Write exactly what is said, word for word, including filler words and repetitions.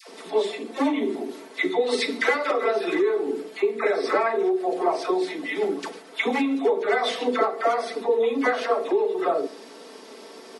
fosse único, e fosse cada brasileiro, empresário ou população civil, que o encontrasse, o tratasse como embaixador do Brasil.